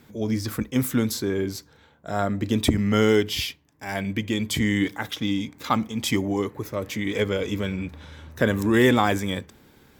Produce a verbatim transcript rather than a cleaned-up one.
all these different influences um, begin to emerge and begin to actually come into your work without you ever even kind of realizing it.